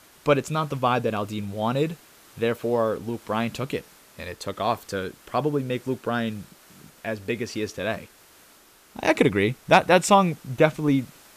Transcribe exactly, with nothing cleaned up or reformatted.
but it's not the vibe that Aldine wanted. Therefore, Luke Bryan took it, and it took off to probably make Luke Bryan as big as he is today. I could agree. That that song definitely